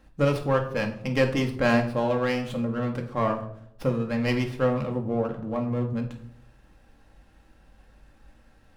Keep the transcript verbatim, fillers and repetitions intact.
Let us work then, and get these bags all arranged on the rim of the car, so that they may be thrown overboard at one movement.